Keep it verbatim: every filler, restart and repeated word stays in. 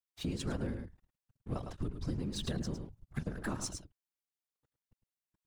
She is rather, well, to put plain things gentle, rather a gossip.